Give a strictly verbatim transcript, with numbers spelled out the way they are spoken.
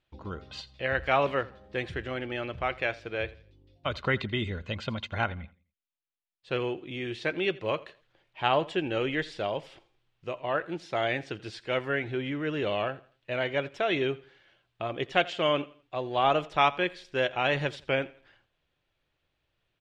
groups. Eric Oliver, thanks for joining me on the podcast today. Oh, it's great to be here. Thanks so much for having me. So you sent me a book, How to Know Yourself, The Art and Science of Discovering Who You Really Are. And I got to tell you, um, it touched on a lot of topics that I have spent